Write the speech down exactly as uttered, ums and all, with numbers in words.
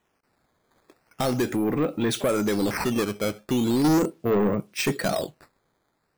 Al detour le squadre devono scegliere tra Tune In o Check Out.